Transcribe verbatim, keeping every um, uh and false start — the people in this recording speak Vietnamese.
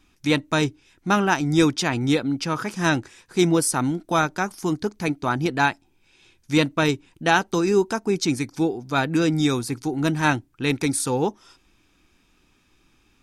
VNPay mang lại nhiều trải nghiệm cho khách hàng khi mua sắm qua các phương thức thanh toán hiện đại. VNPay đã tối ưu các quy trình dịch vụ và đưa nhiều dịch vụ ngân hàng lên kênh số,